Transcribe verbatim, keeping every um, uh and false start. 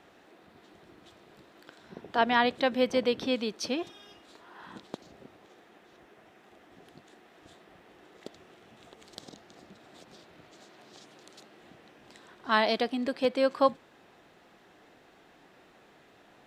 তো আমি আরেকটা ভেজে দেখিয়ে দিচ্ছি। আর এটা কিন্তু খেতেও খুব